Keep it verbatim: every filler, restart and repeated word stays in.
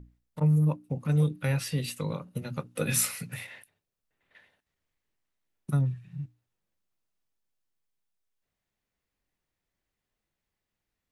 あんま他に怪しい人がいなかったですね。うん。